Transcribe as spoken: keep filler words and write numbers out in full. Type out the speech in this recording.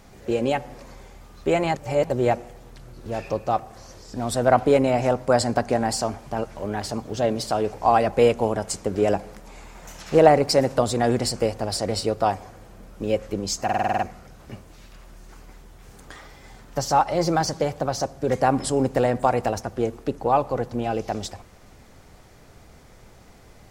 pieniä, pieniä tehtäviä. Ja tota, ne on sen verran pieniä ja helppoja, sen takia näissä on, on näissä useimmissa on joku A- ja B-kohdat sitten vielä, vielä erikseen, että on siinä yhdessä tehtävässä edes jotain miettimistä. Tässä ensimmäisessä tehtävässä pyydetään suunnittelemaan pari tällaista pikkualgoritmia, eli tämmöistä